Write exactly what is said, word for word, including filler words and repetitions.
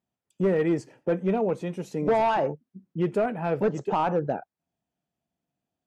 Yeah, it is. But you know what's interesting? Why? You don't have... What's you part of that?